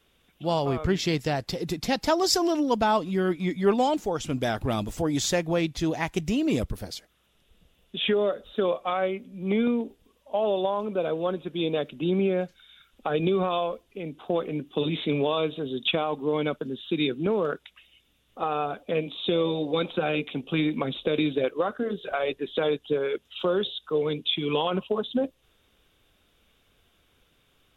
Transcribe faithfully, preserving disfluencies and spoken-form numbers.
Well, we appreciate that. T- t- tell us a little about your, your, your law enforcement background before you segued to academia, Professor. Sure. So I knew all along that I wanted to be in academia. I knew how important policing was as a child growing up in the city of Newark. Uh, and so once I completed my studies at Rutgers, I decided to first go into law enforcement.